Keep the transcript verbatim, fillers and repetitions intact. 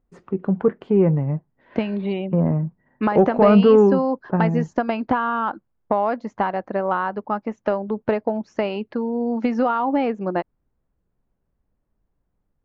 explicam por quê, né? Entendi. É. Mas Ou também quando. isso, mas É, isso também tá, pode estar atrelado com a questão do preconceito visual mesmo, né?